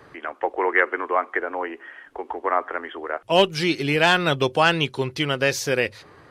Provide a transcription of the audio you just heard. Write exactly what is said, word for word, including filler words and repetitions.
un po' quello che è avvenuto anche da noi con, con altra misura. Oggi l'Iran, dopo anni, continua ad essere